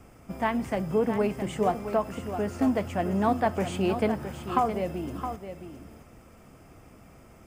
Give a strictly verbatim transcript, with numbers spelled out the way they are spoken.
Sometimes it's a good way to show a toxic person that you are not appreciating how they're being.